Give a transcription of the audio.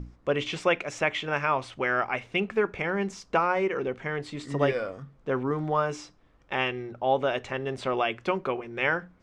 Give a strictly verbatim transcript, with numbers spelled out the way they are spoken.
but it's just like a section of the house where I think their parents died or their parents used to like yeah. their room was, and all the attendants are like, don't go in there.